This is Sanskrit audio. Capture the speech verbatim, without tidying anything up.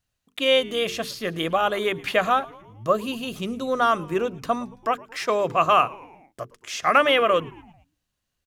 के देशस्य देवालयेभ्यः बहिः हिन्दूनां विरुद्धं प्रक्षोभः तत्क्षणमेव रोद्धा।